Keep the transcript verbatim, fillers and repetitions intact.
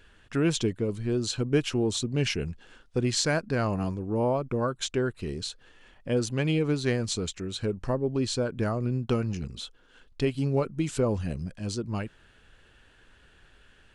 Characteristic of his habitual submission that he sat down on the raw, dark staircase, as many of his ancestors had probably sat down in dungeons, taking what befell him as it might.